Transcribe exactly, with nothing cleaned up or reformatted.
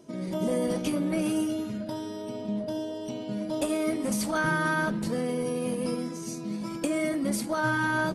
Look at me in this wild place, in this wild